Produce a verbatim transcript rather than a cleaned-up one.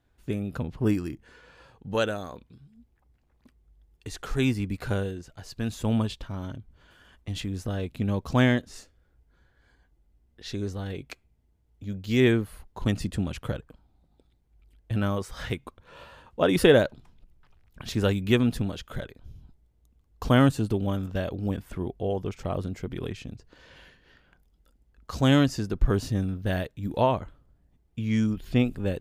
thing completely. But um, it's crazy because I spend so much time. And she was like, you know, Clarence, she was like, you give Quincy too much credit. And I was like, why do you say that? She's like, you give him too much credit. Clarence is the one that went through all those trials and tribulations. Clarence is the person that you are. You think that